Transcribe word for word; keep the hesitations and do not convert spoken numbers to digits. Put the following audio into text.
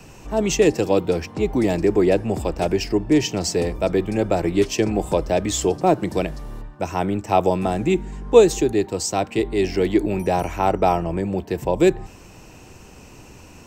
همیشه اعتقاد داشت یک گوینده باید مخاطبش رو بشناسه و بدونه برای چه مخاطبی صحبت میکنه و همین توانمندی باعث شده تا سبک اجرای اون در هر برنامه متفاوت